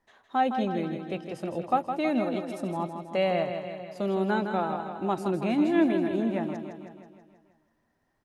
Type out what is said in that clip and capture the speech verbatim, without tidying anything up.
ハイキングに行ってきて、その丘っていうのがいくつもあって、そのなんか、まあその原住民のインディアンの